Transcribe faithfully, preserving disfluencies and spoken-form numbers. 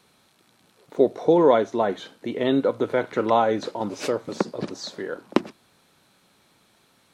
For polarized light, the end of the vector lies on the surface of the sphere.